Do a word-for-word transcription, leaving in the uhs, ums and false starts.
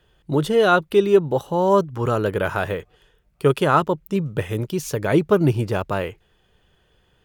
मुझे आपके लिए बहुत बुरा लग रहा है क्योंकि आप अपनी बहन की सगाई पर नहीं जा पाए।